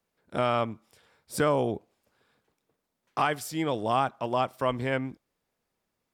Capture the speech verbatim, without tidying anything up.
Um, so I've seen a lot, a lot from him.